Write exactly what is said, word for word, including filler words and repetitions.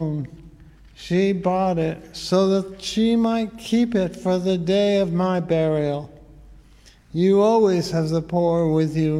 She bought it so that she might keep it for the day of my burial. You always have the poor with you.